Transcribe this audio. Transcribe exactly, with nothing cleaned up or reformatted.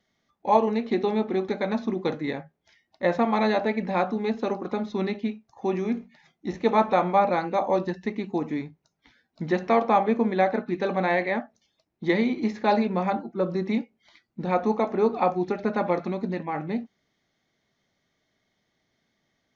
और उन्हें खेतों में प्रयुक्त करना शुरू कर दिया। ऐसा माना जाता है कि धातु में सर्वप्रथम सोने की खोज हुई, इसके बाद तांबा, रांगा और जस्ते की खोज हुई। जस्ता और तांबे को मिलाकर पीतल बनाया गया। यही इस काल की महान उपलब्धि थी। धातुओं का प्रयोग आभूषण तथा बर्तनों के निर्माण में